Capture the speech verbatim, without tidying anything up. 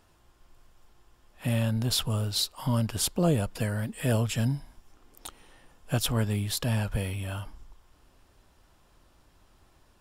and this was on display up there in Elgin. That's where they used to have a uh,